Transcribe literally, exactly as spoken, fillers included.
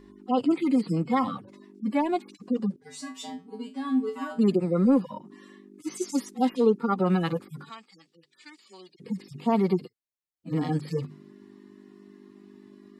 By introducing doubt, the damage to public perception will be done without needing removal. This is especially problematic for content that truthfully depicts a candidate in the answer.